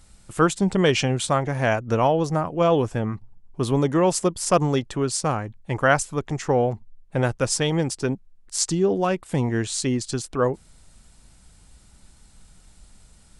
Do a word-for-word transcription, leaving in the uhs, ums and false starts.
The first intimation Usanga had that all was not well with him was when the girl slipped suddenly to his side and grasped the control, and at the same instant, steel-like fingers seized his throat.